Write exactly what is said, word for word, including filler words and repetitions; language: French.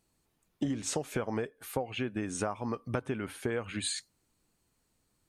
Il s'enfermait, forgeait des armes, battait le fer jusqu'.